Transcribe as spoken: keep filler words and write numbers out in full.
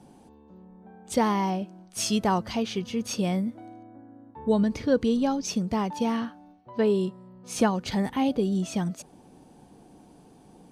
在祈祷开始之前，我们特别邀请大家为小尘埃的意象